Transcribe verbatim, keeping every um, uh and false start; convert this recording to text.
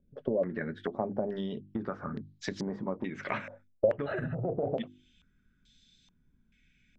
とはみたいな、ちょっと簡単にゆうたさん説明してもらっていいですか？ど